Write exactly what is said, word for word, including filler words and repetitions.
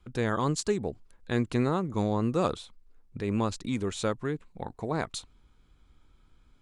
They are unstable and cannot go on thus. They must either separate or collapse.